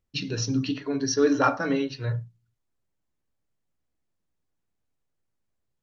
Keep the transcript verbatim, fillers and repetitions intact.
assim, do que que aconteceu exatamente, né?